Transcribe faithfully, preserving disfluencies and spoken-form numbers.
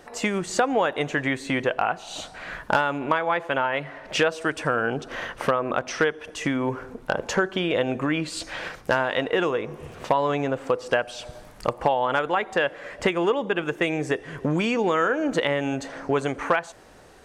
To somewhat introduce you to us, um, my wife and I just returned from a trip to uh, Turkey and Greece uh, and Italy, following in the footsteps of Paul. And I would like to take a little bit of the things that we learned and was impressed